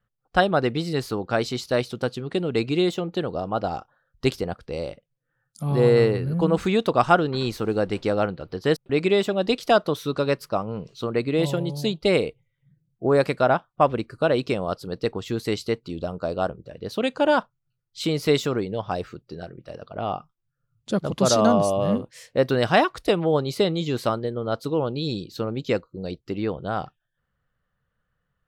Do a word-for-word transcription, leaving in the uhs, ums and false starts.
大麻でビジネスを開始したい人たち向けのレギュレーションっていうのがまだできてなくて、で、ね、この冬とか春にそれが出来上がるんだって。でレギュレーションができた後数ヶ月間そのレギュレーションについて公からパブリックから意見を集めてこう修正してっていう段階があるみたいで、それから申請書類の配布ってなるみたいだから、じゃあ今年なんですね。えっとね早くてもにせんにじゅうさんねんの夏頃にその三木谷君が言ってるような